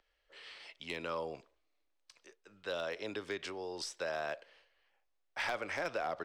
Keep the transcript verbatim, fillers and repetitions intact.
You know, the individuals that haven't had the opportunity